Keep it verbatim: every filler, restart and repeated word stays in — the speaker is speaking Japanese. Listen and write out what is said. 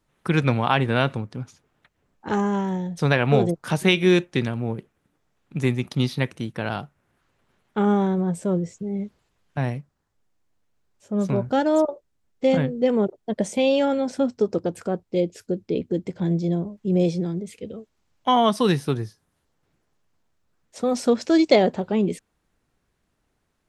来るのもありだなと思ってます。ああ、そう、だからもうそうです。稼ぐっていうのはもう全然気にしなくていいから、ああ、まあそうですね。はい。そのボそうなんです。カロはい。で、でも、なんか専用のソフトとか使って作っていくって感じのイメージなんですけど、ああ、そうです、そうです。そのソフト自体は高いんですか？